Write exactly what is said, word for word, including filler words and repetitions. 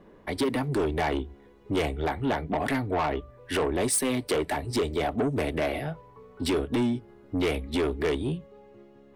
với đám người này, Nhàn lẳng lặng bỏ ra ngoài rồi lấy xe chạy thẳng về nhà bố mẹ đẻ. Vừa đi, Nhàn vừa nghĩ: